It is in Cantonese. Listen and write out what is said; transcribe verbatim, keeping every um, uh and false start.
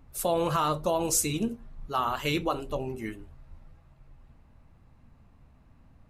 放下鋼線拿起運動員